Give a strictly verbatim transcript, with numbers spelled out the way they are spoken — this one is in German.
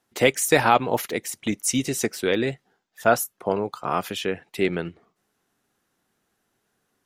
Texte haben oft explizite sexuelle, fast pornografische Themen.